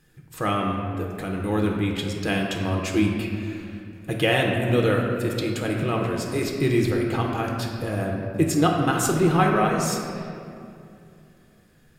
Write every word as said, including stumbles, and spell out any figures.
from the kind of northern beaches down to Montreat, again, another fifteen, twenty kilometres. It, it is very compact. Um, it's not massively high rise.